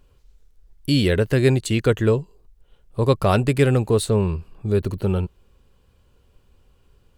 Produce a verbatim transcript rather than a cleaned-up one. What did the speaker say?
ఈ ఎడతెగని చీకట్లో ఒక కాంతి కిరణం కోసం వెతుకుతున్నాను.